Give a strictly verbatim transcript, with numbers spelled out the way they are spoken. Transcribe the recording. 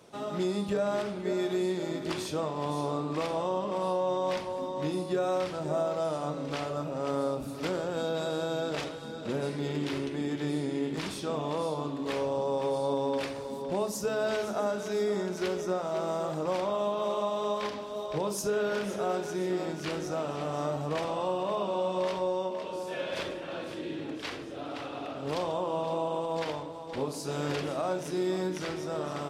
میگن میری ایشالله، میگن حرم نرفته، نمیمیری ایشالله. حسین عزیز زهرا، حسین عزیز زهرا، حسین عزیز زهرا.